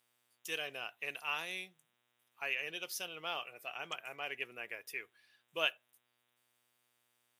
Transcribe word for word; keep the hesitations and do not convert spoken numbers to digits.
Did I not? And I, I ended up sending him out, and I thought I might, I might have given that guy two, but